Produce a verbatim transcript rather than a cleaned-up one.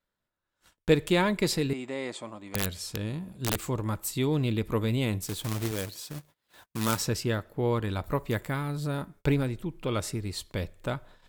Perché anche se le idee sono diverse, le formazioni e le provenienze sono diverse, ma se si ha a cuore la propria casa, prima di tutto la si rispetta